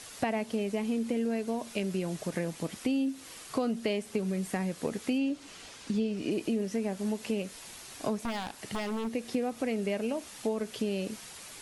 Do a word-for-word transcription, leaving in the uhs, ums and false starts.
para que ese agente luego envíe un correo por ti, conteste un mensaje por ti, y, y, y uno se queda como que, o sea, realmente quiero aprenderlo porque